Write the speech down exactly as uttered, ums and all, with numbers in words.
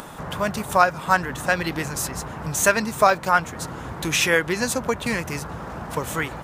twenty-five hundred family businesses in seventy-five countries to share business opportunities for free.